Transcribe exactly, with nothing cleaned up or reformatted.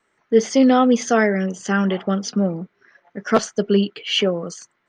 The tsunami sirens sounded once more, across the bleak shores.